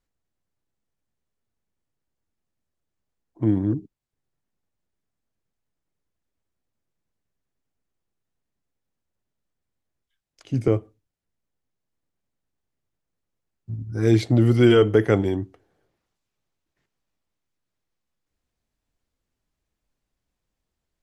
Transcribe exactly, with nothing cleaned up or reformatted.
Mhm. Kita. Ja, ich würde ja Bäcker nehmen.